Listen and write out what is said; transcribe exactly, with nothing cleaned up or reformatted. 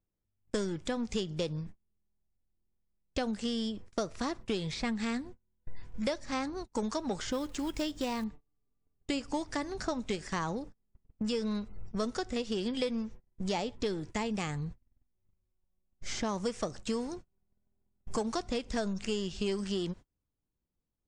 từ trong thiền định. Trong khi Phật Pháp truyền sang Hán, đất Hán cũng có một số chú thế gian. Tuy cố cánh không tuyệt hảo, nhưng vẫn có thể hiển linh giải trừ tai nạn. So với Phật chú, cũng có thể thần kỳ hiệu nghiệm.